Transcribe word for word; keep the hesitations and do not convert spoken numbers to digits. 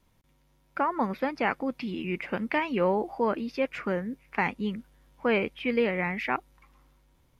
高锰酸钾固体与纯甘油或一些醇反应会剧烈燃烧。